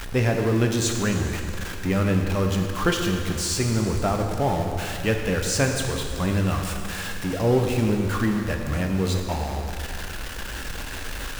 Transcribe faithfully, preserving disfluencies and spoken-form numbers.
They had a religious ring. The unintelligent Christian could sing them without a qualm, yet their sense was plain enough. The old human creed that man was all.